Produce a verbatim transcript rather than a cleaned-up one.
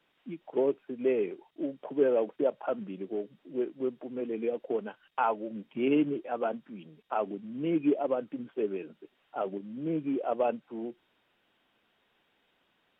i-growth le ukuqhubeka kusiya phambili kwempumelelo yakhona akungeni abantwini, akuniki abantu umsebenzi, akuniki abantu